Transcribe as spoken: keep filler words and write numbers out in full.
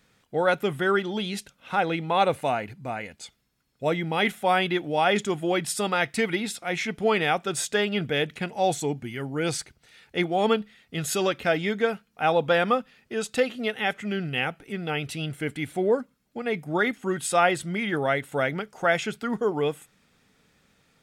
or at the very least, highly modified by it. While you might find it wise to avoid some activities, I should point out that staying in bed can also be a risk. A woman in Sylacauga, Alabama, is taking an afternoon nap in nineteen fifty-four when a grapefruit-sized meteorite fragment crashes through her roof